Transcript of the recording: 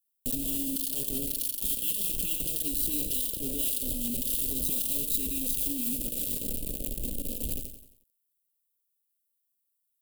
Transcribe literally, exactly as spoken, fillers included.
L C D screen.